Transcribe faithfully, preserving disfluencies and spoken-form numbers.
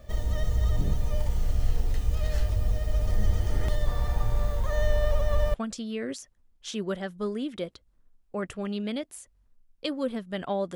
Twenty years, she would have believed it. Or twenty minutes, it would have been all the